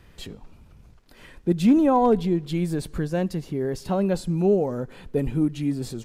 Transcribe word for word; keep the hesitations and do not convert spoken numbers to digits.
to. The genealogy of Jesus presented here is telling us more than who Jesus is